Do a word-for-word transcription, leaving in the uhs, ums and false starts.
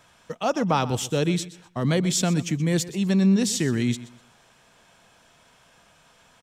for other Bible studies, or maybe some that you've missed even in this series,